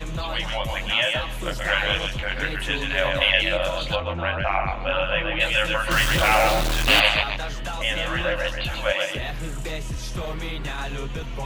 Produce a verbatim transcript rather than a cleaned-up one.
Once again, congratulations to Chisel and uh, Slugum Red Top. Uh, they will get their first race title today in the relay race two A.